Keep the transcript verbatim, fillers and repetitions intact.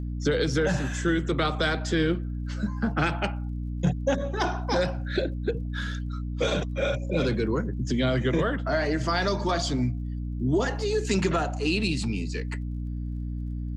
Is there, is there some truth about that too? Another good word. It's another good word. All right, your final question. What do you think about eighties music?